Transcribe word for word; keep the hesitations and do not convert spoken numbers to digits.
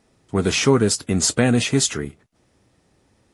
were the shortest in Spanish history.